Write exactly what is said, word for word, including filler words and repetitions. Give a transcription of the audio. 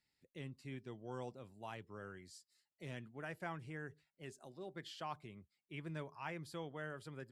into the world of libraries. And what I found here is a little bit shocking, even though I am so aware of some of the